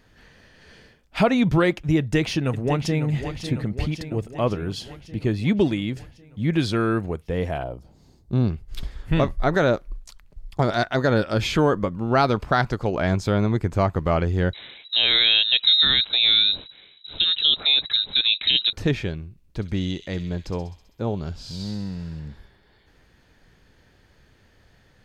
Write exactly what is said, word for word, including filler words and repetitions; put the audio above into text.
How do you break the addiction of wanting, addiction of wanting to compete wanting, with wanting, others wanting, because you believe you deserve what they have? Mm. Hmm. I've, I've got a, I've got a, a short but rather practical answer, and then we can talk about it here. Competition to be a mental illness. Mm.